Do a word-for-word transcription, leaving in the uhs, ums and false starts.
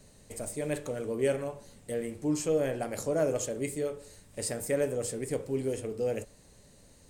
administraciones, con el gobierno, el impulso en la mejora de los servicios esenciales, de los servicios públicos y sobre todo del Estado.